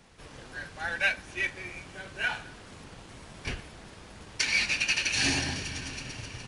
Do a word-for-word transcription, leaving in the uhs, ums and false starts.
Fire it up, see if anything comes out.